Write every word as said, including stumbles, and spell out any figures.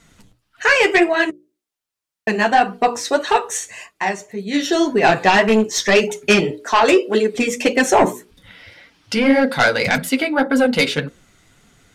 Hi everyone, another Books with Hooks. As per usual, we are diving straight in. Carly, will you please kick us off? Dear Carly, I'm seeking representation